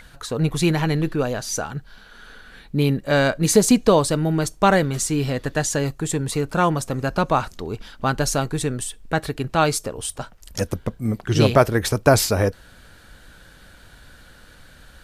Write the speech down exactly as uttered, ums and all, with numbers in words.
niin kuin siinä hänen nykyajassaan, niin, ö, niin se sitoo sen mun mielestä paremmin siihen, että tässä ei ole kysymys siitä traumasta, mitä tapahtui, vaan tässä on kysymys Patrickin taistelusta. Että kyse on niin. Patrickista tässä hetkessä.